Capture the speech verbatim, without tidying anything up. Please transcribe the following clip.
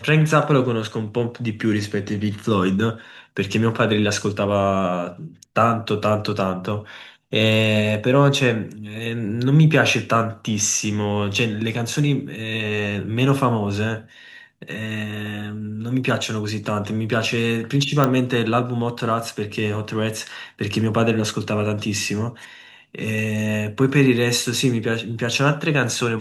Frank Zappa lo conosco un po' di più rispetto ai Pink Floyd, perché mio padre li ascoltava tanto, tanto, tanto. Eh, però cioè, eh, non mi piace tantissimo, cioè, le canzoni eh, meno famose eh, non mi piacciono così tanto. Mi piace principalmente l'album Hot Rats perché, Hot Rats perché mio padre lo ascoltava tantissimo. Eh, poi per il resto sì, mi piace- mi piacciono altre canzoni